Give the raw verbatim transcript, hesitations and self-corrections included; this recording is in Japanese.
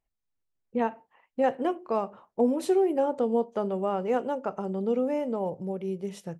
いや、いや、なんか面白いなと思ったのは、いや、なんかあのノルウェーの森でしたっ